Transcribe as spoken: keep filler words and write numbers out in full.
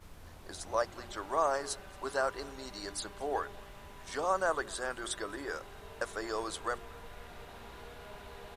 is likely to rise without immediate support. John Alexander Scalia, F A O's rep